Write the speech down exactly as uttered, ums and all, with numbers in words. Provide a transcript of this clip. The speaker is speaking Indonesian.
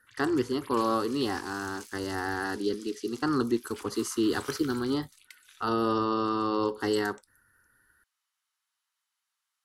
kan biasanya kalau ini ya uh, kayak Ryan Giggs ini kan lebih ke posisi apa sih namanya uh, kayak